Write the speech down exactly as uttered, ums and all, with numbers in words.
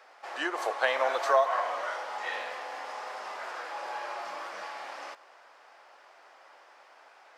Beautiful paint on the truck.